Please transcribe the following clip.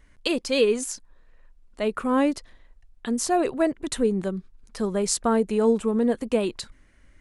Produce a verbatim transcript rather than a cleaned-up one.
"It is!" they cried, and so it went between them, till they spied the old woman at the gate.